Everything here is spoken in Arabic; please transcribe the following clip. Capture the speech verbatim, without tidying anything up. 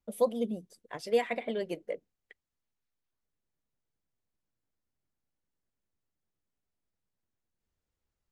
فضل ليكي عشان هي حاجه حلوه جدا.